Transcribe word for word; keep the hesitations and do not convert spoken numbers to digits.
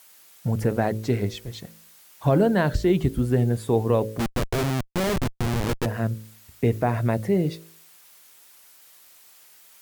متوجهش بشه. حالا نقشه‌ای که تو ذهن سهراب بود هم بفهمتش